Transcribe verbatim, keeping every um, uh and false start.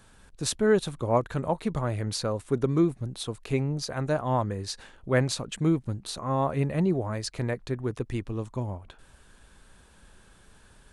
The Spirit of God can occupy himself with the movements of kings and their armies when such movements are in any wise connected with the people of God.